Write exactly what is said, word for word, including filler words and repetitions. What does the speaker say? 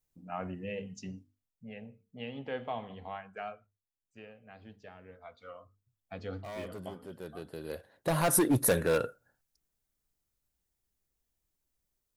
然后里面已经粘粘一堆爆米花，你只要直接拿去加热，它就它就直接爆。哦，对对对对对对对，但它是一整个